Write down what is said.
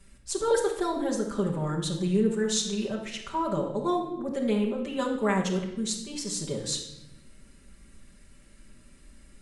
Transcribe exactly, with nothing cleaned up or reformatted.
Suppose the film has the coat of arms of the University of Chicago, along with the name of the young graduate whose thesis it is.